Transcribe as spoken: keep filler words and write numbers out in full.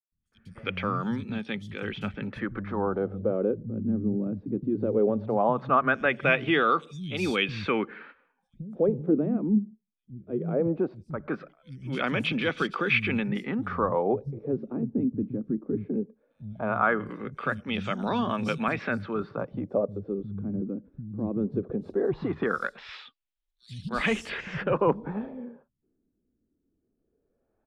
the term. I think there's nothing too pejorative about it, but nevertheless, it gets used that way once in a while. It's not meant like that here. Anyways, so point for them. I, I'm just, because I mentioned Jeffrey Christian in the intro, because I think that Jeffrey Christian, and I, correct me if I'm wrong, but my sense was that he thought this was kind of the province of conspiracy theorists, right? So